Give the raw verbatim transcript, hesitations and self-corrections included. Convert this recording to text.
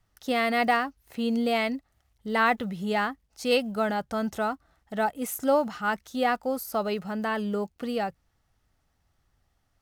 Canada, Finland, Latvia, check गणतन्त्र र स्लोभाकियाको सबैभन्दा लोकप्रिय